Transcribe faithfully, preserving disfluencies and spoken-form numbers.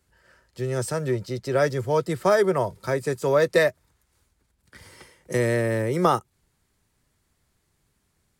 じゅうにがつさんじゅういちにちライジンよんじゅうごの解説を終えて、えー、今